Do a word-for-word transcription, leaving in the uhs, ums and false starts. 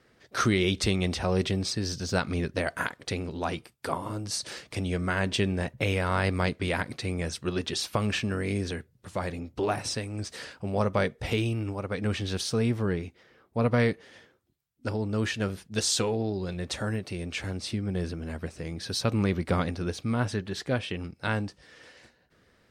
creating intelligences? Does that mean that they're acting like gods? Can you imagine that A I might be acting as religious functionaries or providing blessings? And what about pain? What about notions of slavery? What about the whole notion of the soul and eternity and transhumanism and everything? So suddenly we got into this massive discussion, and